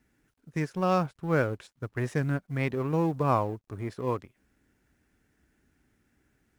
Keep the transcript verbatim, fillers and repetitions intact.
These last words the prisoner made a low bow to his audience.